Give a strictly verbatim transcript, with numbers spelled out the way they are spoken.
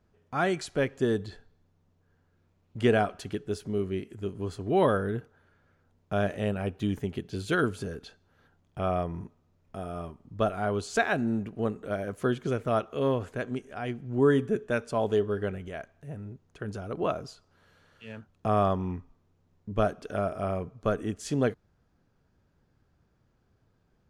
I expected Get Out to get this movie, this award, uh, and I do think it deserves it. Um, uh, but I was saddened when uh, at first because I thought, oh, that me- I worried that that's all they were going to get, and turns out it was. Yeah. Um, but uh, uh, but it seemed like